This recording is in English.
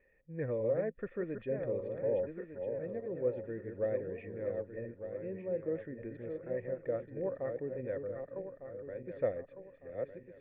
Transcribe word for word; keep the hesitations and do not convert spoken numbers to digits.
No, I prefer the gentlest of all. I never was a very good rider, as you know, and in my grocery business I have got more awkward than ever. Besides, yes,